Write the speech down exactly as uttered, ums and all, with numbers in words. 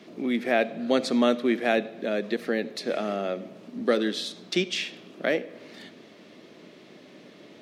We've had, once a month, we've had uh, different uh, brothers teach, right?